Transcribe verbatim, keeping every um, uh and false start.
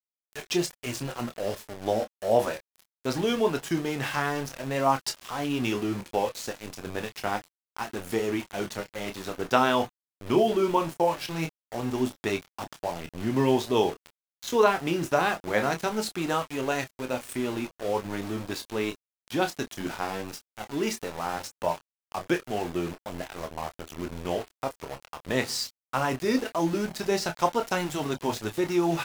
there just isn't an awful lot of it. There's loom on the two main hands, and there are tiny loom plots set into the minute track at the very outer edges of the dial. No loom, unfortunately, on those big applied numerals though. So that means that when I turn the speed up, you're left with a fairly ordinary loom display, just the two hands, at least they last, but a bit more loom on the hour markers would not have gone amiss. And I did allude to this a couple of times over the course of the video,